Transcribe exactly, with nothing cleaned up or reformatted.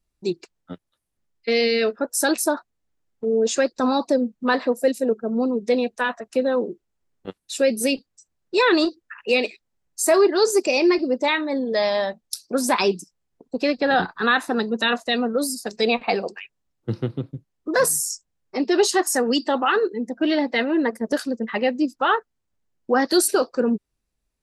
ليك. إيه، وحط صلصة وشوية طماطم، ملح وفلفل وكمون والدنيا بتاعتك كده، وشوية زيت. يعني يعني سوي الرز كأنك بتعمل آه، رز عادي. انت كده كده انا عارفة انك بتعرف تعمل رز، فالدنيا حلوة معاك. بس انت مش هتسويه طبعا، انت كل اللي هتعمله انك هتخلط الحاجات دي في بعض وهتسلق الكرنب.